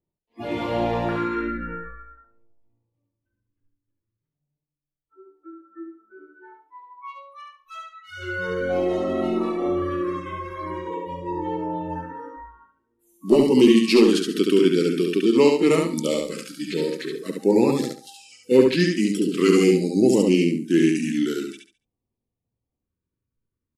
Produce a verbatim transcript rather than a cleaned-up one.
Buon pomeriggio agli ascoltatori del Ridotto dell'Opera, da parte di Giorgio Apollonia. Oggi incontreremo nuovamente il